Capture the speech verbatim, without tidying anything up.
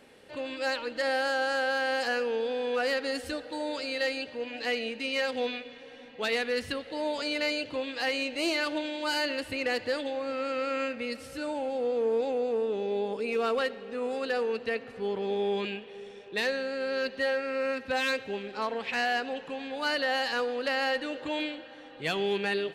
كُمْ أعداء ويبسطوا إليكم أيديهم ويبسطوا إليكم أيديهم وألسنتهم بالسوء وودوا لو تكفرون لن تنفعكم أرحامكم ولا أولادكم يوم